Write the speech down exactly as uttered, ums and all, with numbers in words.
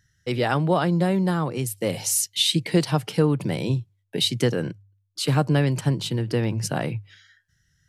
Yeah, and what I know now is this. She could have killed me, but she didn't. She had no intention of doing so.